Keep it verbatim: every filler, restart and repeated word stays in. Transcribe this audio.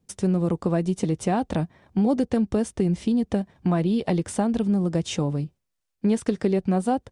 руководителя театра моды Темпеста Инфинита Марии Александровны Логачевой. Несколько лет назад